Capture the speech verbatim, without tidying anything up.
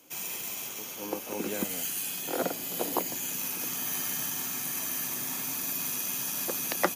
On entend bien là.